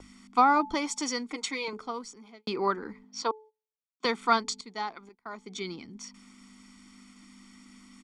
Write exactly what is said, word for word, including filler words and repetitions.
Varro placed his infantry in close and heavy order, so their front to that of the Carthaginians.